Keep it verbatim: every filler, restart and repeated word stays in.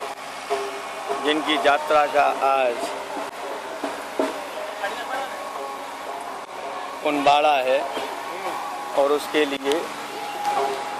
जिनकी यात्रा का आज कुंबाड़ा है और उसके लिए